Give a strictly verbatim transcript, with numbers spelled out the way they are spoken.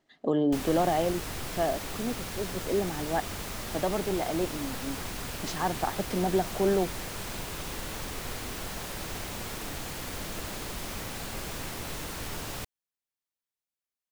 والدولار عالي، فقيمة الفلوس بتقل مع الوقت. فده برضو اللي قلقني يعني، مش عارفة احط المبلغ كله.